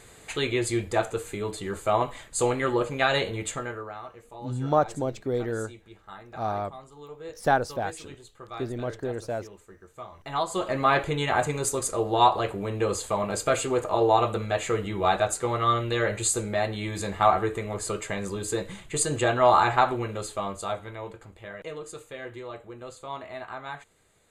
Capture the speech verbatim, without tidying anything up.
Actually gives you depth of field to your phone, so when you're looking at it and you turn it around, it follows your much eyes much and you greater kind of see behind the uh, icons a little bit. Satisfaction. So just provides gives you much greater satisfaction for your phone. And also, in my opinion, I think this looks a lot like Windows Phone, especially with a lot of the Metro U I that's going on in there, and just the menus and how everything looks so translucent. Just in general, I have a Windows Phone, so I've been able to compare it. It looks a fair deal like Windows Phone, and I'm actually